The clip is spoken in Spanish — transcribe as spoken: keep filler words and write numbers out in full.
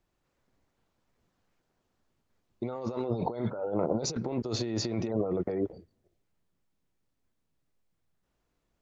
Y no nos damos ni cuenta. Bueno, en ese punto sí, sí entiendo lo que dices.